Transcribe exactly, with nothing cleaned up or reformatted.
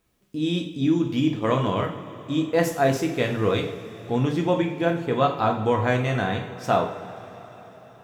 UD ধৰণৰ ESIC কেন্দ্ৰই অণুজীৱ বিজ্ঞান সেৱা আগবঢ়ায় নে নাই চাওক